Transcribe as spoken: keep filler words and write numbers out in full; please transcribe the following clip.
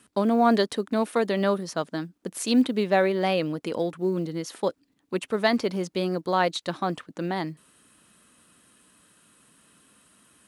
Onawandah took no further notice of them, but seemed to be very lame with the old wound in his foot, which prevented his being obliged to hunt with the men.